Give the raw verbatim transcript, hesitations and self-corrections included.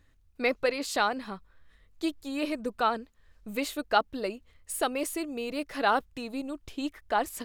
ਮੈਂ ਪਰੇਸ਼ਾਨ ਹਾਂ ਕੀ ਕੀ ਇਹ ਦੁਕਾਨ ਵਿਸ਼ਵ ਕੱਪ ਲਈ ਸਮੇਂ ਸਿਰ ਮੇਰੇ ਖ਼ਰਾਬ ਟੀਵੀ ਨੂੰ ਠੀਕ ਕਰ ਸਕੇਗੀ।